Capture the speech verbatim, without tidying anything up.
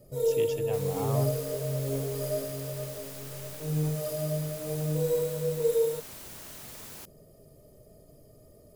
Sí, se llamaba.